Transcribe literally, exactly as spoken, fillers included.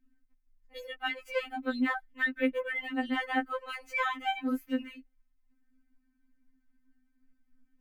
పని చేయకపోయినా నా పెట్టుబడుల వల్ల నాకు మంచి ఆదాయం వస్తుంది.